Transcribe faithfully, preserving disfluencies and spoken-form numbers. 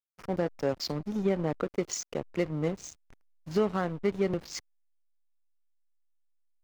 Les fondateurs sont Liliana Kotevska-Plevnes, Zoran Velianovski